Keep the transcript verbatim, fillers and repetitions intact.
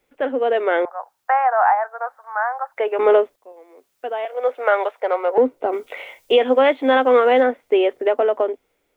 el jugo de mango, pero hay algunos mangos que yo me los como, pero hay algunos mangos que no me gustan. Y el jugo de chinara con avena, sí, estoy de acuerdo con